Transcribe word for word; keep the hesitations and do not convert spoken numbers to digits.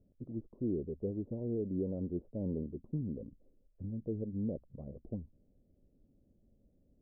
it was clear that there was already an understanding between them, and that they had met by appointment.